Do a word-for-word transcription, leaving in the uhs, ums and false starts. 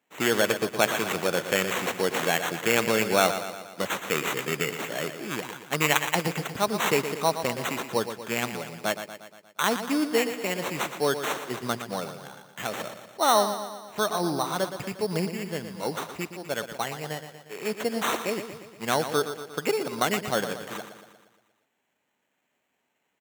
theoretical questions of whether fantasy sports is actually gambling, well, let's face it, it is, right? Yeah. I mean, I, I think it's probably safe to call fantasy sports gambling, but I do think fantasy sports is much more than that. How so? Well, for a lot of people, maybe even most people that are playing in it, it's an escape. You know, for forgetting the money part of it, because